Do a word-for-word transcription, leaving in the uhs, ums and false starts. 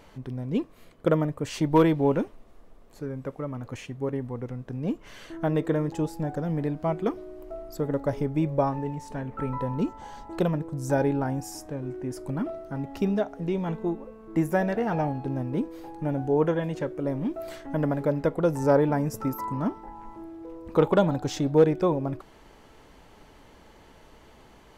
ఉంటుందండి. ఇక్కడ మనకు షిబోరి బోర్డర్, సో ఇదంతా కూడా మనకు షిబోరి బోర్డర్ ఉంటుంది. అండ్ ఇక్కడ మీరు చూస్తున్నారు కదా మిడిల్ పార్ట్లో, సో ఇక్కడ ఒక హెవీ బాందిని స్టైల్ ప్రింట్ అండి. ఇక్కడ మనకు జరీ లైన్స్ స్టైల్ తీసుకున్నాం. అండ్ కింద ఇది మనకు డిజైనరే అలా ఉంటుందండి, మనం బోర్డర్ అని చెప్పలేము. అండ్ మనకు అంతా కూడా జరీ లైన్స్ తీసుకున్నాం. ఇక్కడ కూడా మనకు షిబోరితో మనకు